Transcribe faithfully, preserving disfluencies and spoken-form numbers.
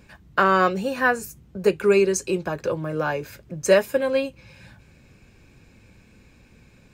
Um, he has the greatest impact on my life. Definitely